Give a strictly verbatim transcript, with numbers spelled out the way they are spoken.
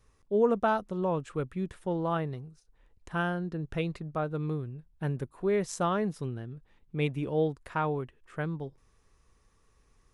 All about the lodge were beautiful linings, tanned and painted by the moon, and the queer signs on them made the old coward tremble.